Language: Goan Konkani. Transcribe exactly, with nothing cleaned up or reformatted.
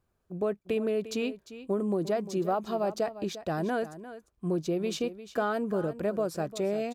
बडटी मेळची म्हूण म्हज्या जिवाभावाच्या इश्टानच म्हजेविशीं कान भरप रे बॉसाचे.